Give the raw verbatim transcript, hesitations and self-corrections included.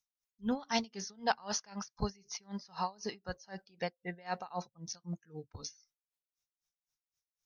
Nur eine gesunde Ausgangsposition zu Hause überzeugt die Wettbewerber auf unserem Globus.